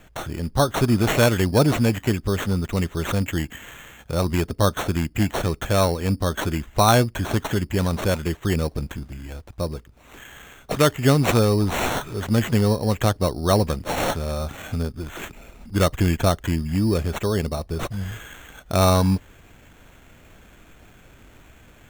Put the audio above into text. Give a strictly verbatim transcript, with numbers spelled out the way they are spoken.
in Park City this Saturday. What is an educated person in the twenty-first century? That'll be at the Park City Peaks Hotel in Park City, five to six thirty p.m. on Saturday, free and open to the, uh, the public. So Doctor Jones uh, was, was mentioning, I want to talk about relevance, uh, and it's a good opportunity to talk to you, a historian, about this. Mm-hmm. um,